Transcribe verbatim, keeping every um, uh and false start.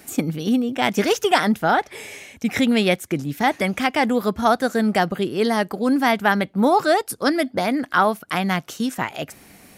bisschen weniger. Die richtige Antwort, die kriegen wir jetzt geliefert, denn Kakadu-Reporterin Gabriela Grunwald war mit Moritz und mit Ben auf einer Käferexpedition.